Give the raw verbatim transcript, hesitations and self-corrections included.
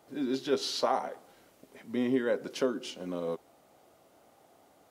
It's just side. Being here at the church and uh,